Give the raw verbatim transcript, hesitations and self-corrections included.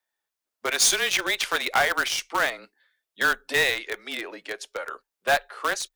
But as soon as you reach for the Irish Spring, your day immediately gets better. That crisp,